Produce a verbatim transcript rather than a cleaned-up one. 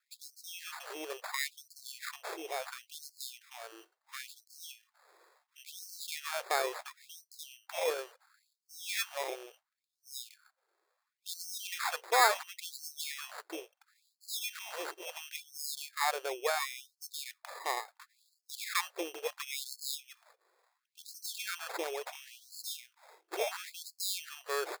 Even he has one five or and supply out of the way. Huh. Something to get the